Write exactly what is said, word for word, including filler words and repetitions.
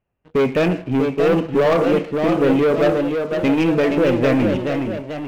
patent his own flawed yet still valuable singing bell to examine.